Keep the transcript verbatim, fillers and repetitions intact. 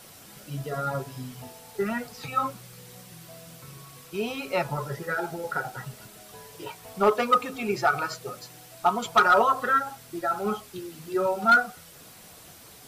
Villavicencio y, eh, por decir algo, Cartagena. Bien, no tengo que utilizarlas todas. Vamos para otra, digamos, idioma